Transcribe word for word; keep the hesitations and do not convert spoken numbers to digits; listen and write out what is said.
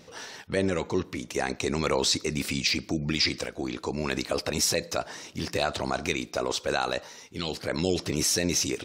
Vennero colpiti anche numerosi edifici pubblici, tra cui il comune di Caltanissetta, il Teatro Margherita, l'ospedale. Inoltre molti nisseni si